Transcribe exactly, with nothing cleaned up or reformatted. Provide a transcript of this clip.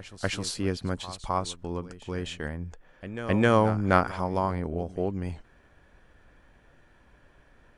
I shall see as much as possible of the glacier, and I know not how long it will hold me.